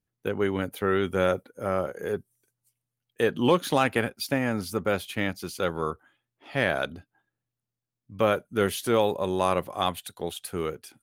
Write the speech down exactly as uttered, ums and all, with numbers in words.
that we went through that uh, it it looks like it stands the best chance it's ever had, but there's still a lot of obstacles to it